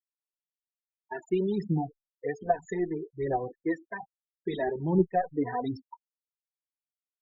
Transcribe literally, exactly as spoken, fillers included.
Asimismo, es la sede de la Orquesta Filarmónica de Jalisco.